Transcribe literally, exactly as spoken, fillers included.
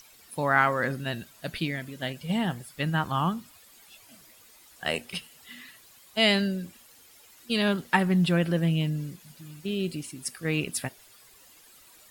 four hours and then appear and be like, damn, it's been that long. Like, and, you know, I've enjoyed living in D and D. D C's great. It's